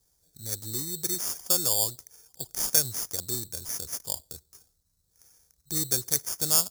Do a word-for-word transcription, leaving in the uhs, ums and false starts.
med Libris förlag och Svenska Bibelsällskapet. Bibeltexterna